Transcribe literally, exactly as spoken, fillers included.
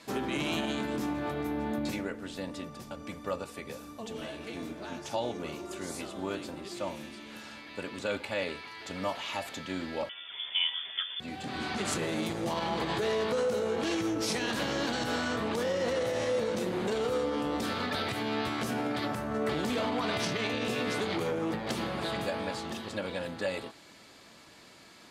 He represented a big brother figure to me who, who told me through his words and his songs that it was okay to not have to do what you do. They say you want a revolution, well, you know, we all want to change the world. I think that message is never going to date.